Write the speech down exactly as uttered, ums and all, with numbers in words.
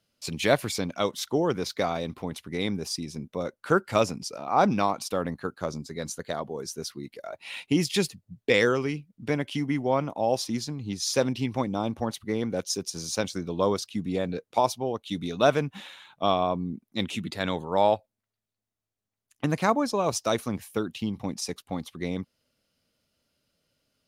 Jefferson outscore this guy in points per game this season, but Kirk Cousins, uh, I'm not starting Kirk Cousins against the Cowboys this week. Uh, he's just barely been a Q B one all season. He's seventeen point nine points per game. That sits as essentially the lowest Q B end possible, a Q B eleven, um, and Q B ten overall. And the Cowboys allow a stifling thirteen point six points per game